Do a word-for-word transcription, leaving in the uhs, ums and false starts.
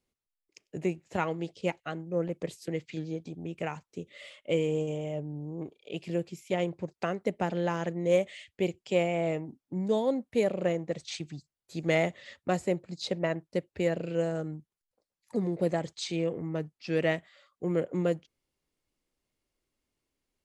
dei traumi che hanno le persone figlie di immigrati, ehm, e credo che sia importante parlarne perché non per renderci vittime, ma semplicemente per ehm, comunque darci un maggiore un un mag